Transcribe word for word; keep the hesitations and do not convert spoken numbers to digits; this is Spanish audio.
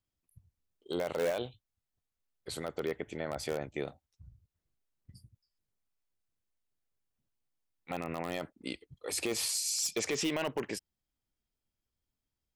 La real es una teoría que tiene demasiado sentido. Mano, no me... y- Es que es, es que sí, mano, porque